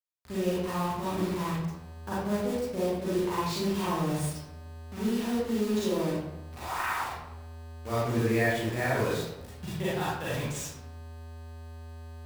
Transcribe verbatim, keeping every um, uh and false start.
Create powerful impact. A perfect fit for the Action Catalyst. We hope you enjoy. Welcome to the Action Catalyst. Yeah, thanks.